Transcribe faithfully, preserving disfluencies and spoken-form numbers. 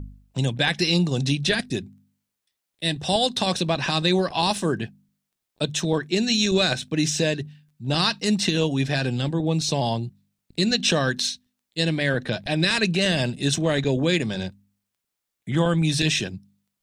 you know, back to England dejected. And Paul talks about how they were offered a tour in the U S, but he said, not until we've had a number one song in the charts in America. And that, again, is where I go, wait a minute. You're a musician.